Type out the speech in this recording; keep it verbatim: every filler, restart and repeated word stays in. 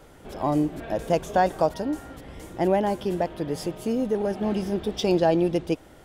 On uh, textile cotton, and when I came back to the city, there was no reason to change. I knew that